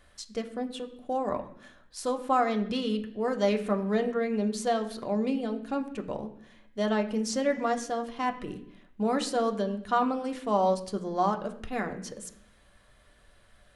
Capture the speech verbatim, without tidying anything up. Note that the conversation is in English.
difference or quarrel. So far indeed were they from rendering themselves or me uncomfortable, that I considered myself happy, more so than commonly falls to the lot of parents,